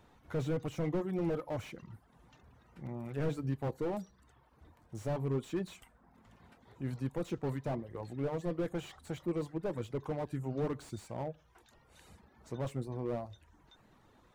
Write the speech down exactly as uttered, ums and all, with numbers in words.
Każemy pociągowi numer osiem. Jechać do depotu, zawrócić i w depocie powitamy go. W ogóle można by jakoś coś tu rozbudować. Locomotive Worksy są. Zobaczmy, co to da.